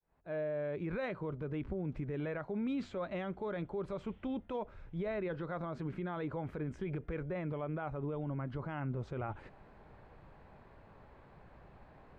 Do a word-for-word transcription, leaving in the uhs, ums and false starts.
Eh, il record dei punti dell'era commisso è ancora in corsa su tutto. Ieri ha giocato una semifinale di Conference League perdendo l'andata due a uno ma giocandosela